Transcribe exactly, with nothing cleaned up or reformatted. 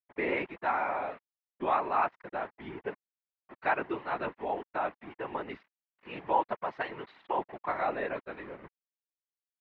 perrengue da, do Alasca da vida. O cara do nada volta à vida, mano. E volta pra sair no soco com a galera, tá ligado?